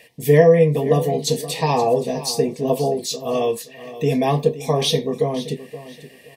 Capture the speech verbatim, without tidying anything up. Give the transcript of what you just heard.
varying the levels of tau, that's the levels of the amount of parsing we're going to